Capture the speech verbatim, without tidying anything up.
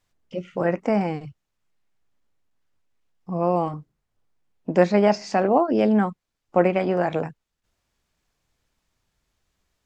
Qué fuerte. Oh, entonces ella se salvó y él no, por ir a ayudarla.